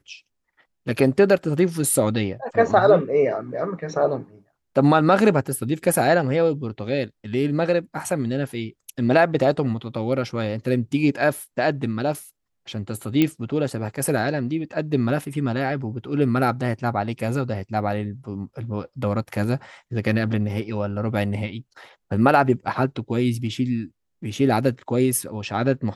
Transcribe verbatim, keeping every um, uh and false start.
لكن تقدر تستضيفه في السعوديه، كاس فاهم قصدي؟ عالم ايه يا عم؟ يا عم كاس عالم ايه؟ طب ما المغرب هتستضيف كاس عالم هي والبرتغال، ليه المغرب احسن مننا في ايه؟ الملاعب بتاعتهم متطوره شويه. انت لما تيجي تقف تقدم ملف عشان تستضيف بطوله شبه كاس العالم دي، بتقدم ملف فيه ملاعب وبتقول الملعب ده هيتلعب عليه كذا وده هيتلعب عليه الب- الب- الدورات كذا، اذا كان قبل النهائي ولا ربع النهائي. فالملعب يبقى حالته كويس، بيشيل بيشيل عدد كويس او مش عدد